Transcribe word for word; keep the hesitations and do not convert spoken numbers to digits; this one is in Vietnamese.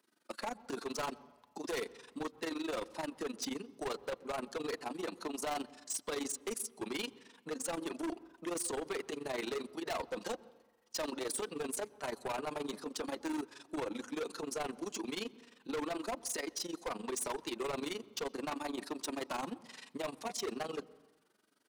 khác từ không gian. Cụ thể, một tên lửa Falcon chín của tập đoàn công nghệ thám hiểm không gian SpaceX của Mỹ được giao nhiệm vụ đưa số vệ tinh này lên quỹ đạo tầm thấp. Trong đề xuất ngân sách tài khóa năm hai nghìn không trăm hai mươi tư của lực lượng không gian vũ trụ Mỹ, Lầu Năm Góc sẽ chi khoảng mười sáu tỷ đô la Mỹ cho tới năm hai nghìn không trăm hai mươi tám nhằm phát triển năng lực